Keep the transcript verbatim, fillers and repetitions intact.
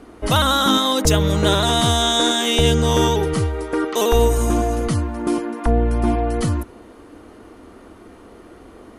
Bao chamuna yengo oh